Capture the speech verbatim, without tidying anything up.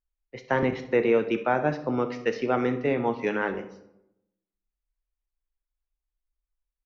Están estereotipadas como excesivamente emocionales.